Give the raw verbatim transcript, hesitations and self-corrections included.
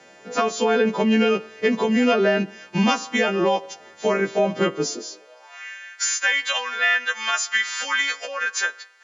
Our soil in communal, in communal land must be unlocked for reform purposes. State-owned land must be fully audited.